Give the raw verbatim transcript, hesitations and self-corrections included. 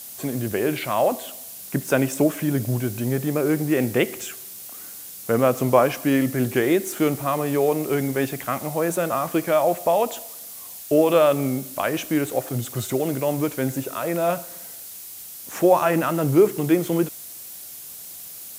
in die Welt schaut, gibt es da nicht so viele gute Dinge, die man irgendwie entdeckt. Wenn man zum Beispiel Bill Gates für ein paar Millionen irgendwelche Krankenhäuser in Afrika aufbaut, oder ein Beispiel, das oft in Diskussionen genommen wird, wenn sich einer vor einen anderen wirft und dem somit